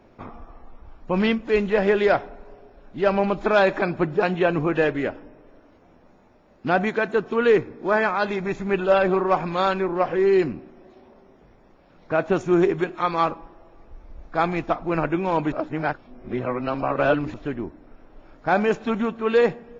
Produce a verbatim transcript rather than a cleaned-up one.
pemimpin jahiliyah yang memeteraikan perjanjian Hudaybiyah. Nabi kata, tulis, wahai Ali, bismillahirrahmanirrahim. Kata Suhaib bin Amr, kami tak pernah dengar bismillah. Biar nama Rahim setuju. Kami setuju tulis